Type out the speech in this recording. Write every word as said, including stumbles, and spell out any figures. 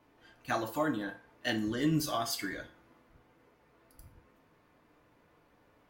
California, and Linz, Austria.